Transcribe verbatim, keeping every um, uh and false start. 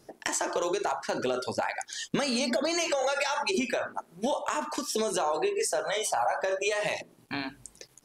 ऐसा करोगे तो आपका गलत हो जाएगा। मैं ये कभी नहीं कहूंगा कि आप यही करना, वो आप खुद समझ जाओगे कि सर ने इशारा कर दिया है